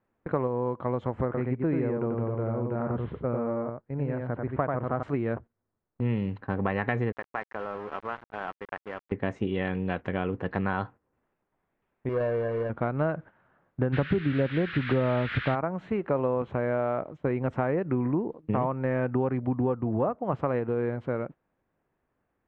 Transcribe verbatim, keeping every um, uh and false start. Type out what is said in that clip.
Kalau kalau software kayak gitu ya udah udah udah, udah harus uh, ini ya certified, harus asli ya. Hmm, kebanyakan sih certified kalau apa aplikasi-aplikasi yang nggak terlalu terkenal. Iya iya iya, karena dan tapi dilihat-lihat juga sekarang sih kalau saya seingat saya dulu hmm. tahunnya dua ribu dua puluh dua aku nggak salah ya yang saya